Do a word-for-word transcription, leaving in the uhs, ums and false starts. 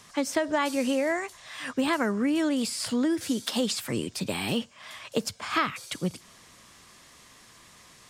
I'm so glad you're here. We have a really sleuthy case for you today. It's packed with